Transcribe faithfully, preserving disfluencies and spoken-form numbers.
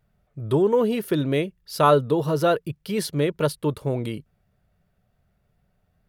दोनों ही फ़िल्में साल दो हजार इक्कीस में प्रस्तुत होंगी।